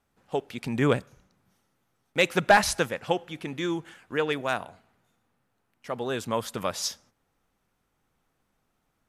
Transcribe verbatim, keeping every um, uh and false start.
Hope you can do it. Make the best of it. Hope you can do really well. Trouble is, most of us